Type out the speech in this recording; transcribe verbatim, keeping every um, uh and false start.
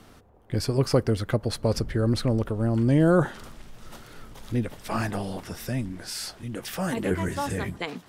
Okay, so it looks like there's a couple spots up here. I'm just going to look around there. I need to find all of the things. I need to find I think everything. I saw something.